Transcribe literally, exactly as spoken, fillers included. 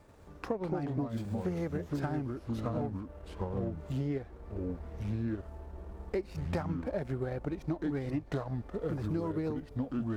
Probably, Probably my most favourite time, time of year. year. It's damp everywhere, but it's not it's raining. Damp everywhere, and there's no real. But it's not raining.